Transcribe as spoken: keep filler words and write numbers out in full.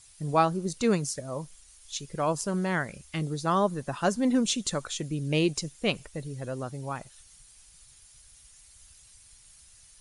and while he was doing so, she could also marry, and resolve that the husband whom she took should be made to think that he had a loving wife.